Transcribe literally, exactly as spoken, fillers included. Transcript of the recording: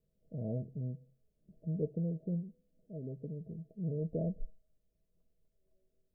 and in definition I look at it in new tab.